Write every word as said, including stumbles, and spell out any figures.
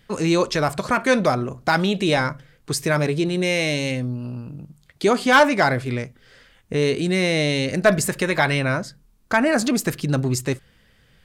Και ταυτόχρονα ποιο είναι το άλλο. Τα μύτια που στην Αμερική είναι και όχι άδικα ρε φίλε. Είναι, δεν τα πιστεύκεται κανένας. Κανένας δεν πιστεύει να που πιστεύει.